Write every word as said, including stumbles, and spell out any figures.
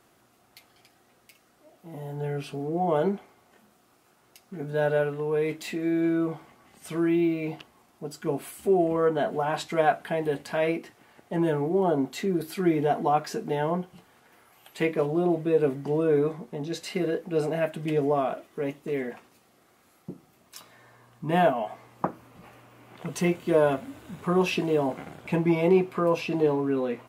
And there's one. Move that out of the way. Two, three, let's go four, and that last strap kind of tight. And then one, two, three, that locks it down. Take a little bit of glue and just hit it. Doesn't have to be a lot, right there. Now, we'll take uh, pearl chenille. Can be any pearl chenille, really.